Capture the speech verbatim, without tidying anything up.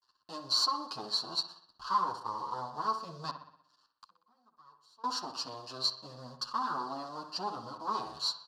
In some cases, powerful or wealthy men bring about social changes in entirely legitimate ways.